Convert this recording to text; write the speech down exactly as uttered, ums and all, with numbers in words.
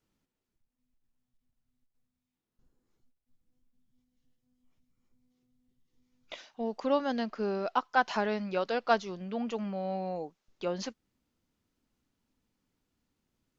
어, 그러면은 그 아까 다른 여덟 가지 운동 종목 연습